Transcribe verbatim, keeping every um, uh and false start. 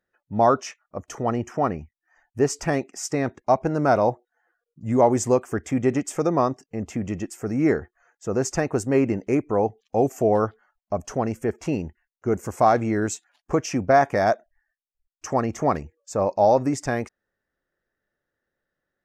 March of twenty twenty. This tank stamped up in the metal. You always look for two digits for the month and two digits for the year. So this tank was made in April oh four of twenty fifteen. Good for five years. Puts you back at twenty twenty. So all of these tanks